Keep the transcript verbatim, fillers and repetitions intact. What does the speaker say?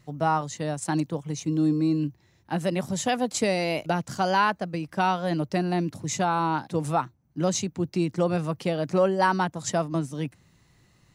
עובר שעשה ניתוח לשינוי מין. אז אני חושבת שבהתחלה אתה בעיקר נותן להם תחושה טובה, לא שיפוטית, לא מבקרת, לא למה אתה עכשיו מזריק.